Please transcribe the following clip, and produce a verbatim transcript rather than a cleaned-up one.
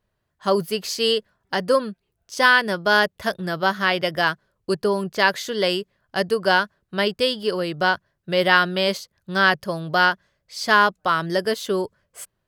ꯍꯧꯖꯤꯛꯁꯤ ꯑꯗꯨꯝ ꯆꯥꯅꯕ ꯊꯛꯅꯕ ꯍꯥꯏꯔꯒ ꯎꯇꯣꯡ ꯆꯥꯛꯁꯨ ꯂꯩ, ꯑꯗꯨꯒ ꯃꯩꯇꯩꯒꯤ ꯑꯣꯏꯕ ꯃꯦꯔꯥꯃꯦꯁ ꯉꯥ ꯊꯣꯡꯕ, ꯁꯥ ꯄꯥꯝꯂꯒꯁꯨ